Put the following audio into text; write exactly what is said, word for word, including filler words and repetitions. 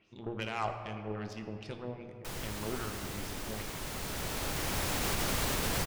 a little bit out, and there was even killing and murdering.